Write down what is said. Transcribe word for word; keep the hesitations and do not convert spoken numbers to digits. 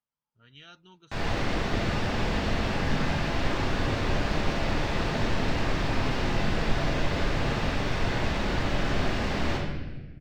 А ни одно государство...